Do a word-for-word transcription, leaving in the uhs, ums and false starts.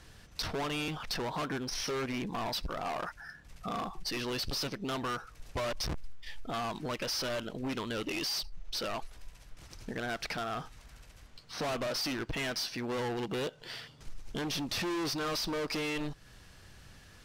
twenty to one hundred thirty miles per hour. Uh, it's usually a specific number, but um, like I said, we don't know these, so you're gonna have to kind of fly by the seat of your pants, if you will, a little bit. Engine two is now smoking.